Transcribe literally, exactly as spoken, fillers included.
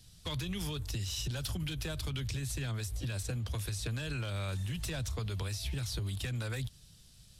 Encore des nouveautés. La troupe de théâtre de Clessé investit la scène professionnelle du théâtre de Bressuire ce week-end avec